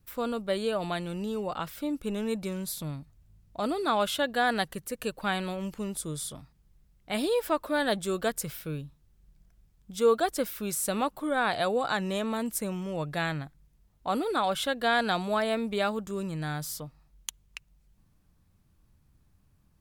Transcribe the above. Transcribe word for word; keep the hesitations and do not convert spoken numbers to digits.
fo no bɛyɛ ɔmanyɔni wɔ afe mpenu ne dinson. Ɔno na ɔhwɛ Ghana keteke kwan no mpuntuo so. Ɛhefa kora na Joe te firi? Joe te firi Samakura a ɛwɔ Aneema ntam mu wɔ Ghana. Ɔno na ɔhwɛ Ghana mmoayɛmbea ahodoɔ nyinaa so.